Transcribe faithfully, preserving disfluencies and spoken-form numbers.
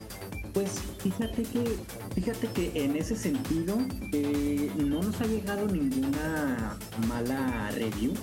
Pues fíjate que, fíjate que en ese sentido eh, no nos ha llegado ninguna mala review.